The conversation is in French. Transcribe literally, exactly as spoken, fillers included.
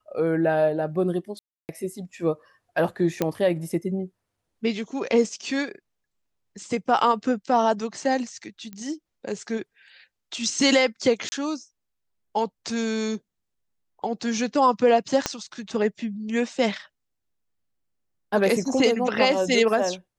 euh, la, la bonne réponse accessible, tu vois. Alors que je suis rentrée avec dix-sept virgule cinq. Mais du coup, est-ce que c'est pas un peu paradoxal ce que tu dis? Parce que tu célèbres quelque chose en te, en te jetant un peu la pierre sur ce que tu aurais pu mieux faire. Ah bah, est-ce que c'est une vraie paradoxal. Célébration?